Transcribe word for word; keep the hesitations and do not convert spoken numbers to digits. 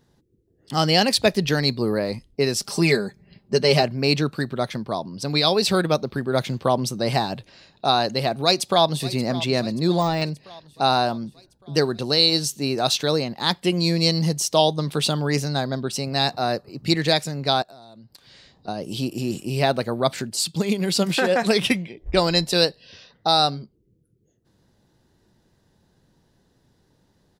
On the Unexpected Journey Blu-ray, it is clear that they had major pre-production problems. And we always heard about the pre-production problems that they had. Uh, they had rights problems between M G M and New Line. Um, there were delays. The Australian Acting Union had stalled them for some reason. I remember seeing that. Uh, Peter Jackson got... Um, uh, he, he, he had like a ruptured spleen or some shit like going into it. Um,